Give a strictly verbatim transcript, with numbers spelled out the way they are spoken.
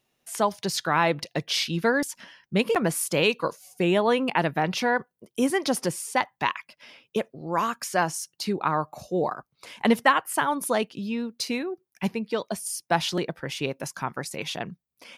self-described achievers, making a mistake or failing at a venture isn't just a setback. It rocks us to our core. And if that sounds like you too, I think you'll especially appreciate this conversation.